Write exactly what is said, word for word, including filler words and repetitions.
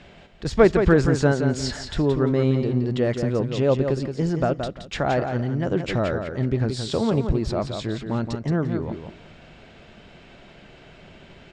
Despite, Despite the prison, the prison sentence, sentence, Toole remained in the Jacksonville jail because he is about to be tried on another charge and because so many police officers want to interview him.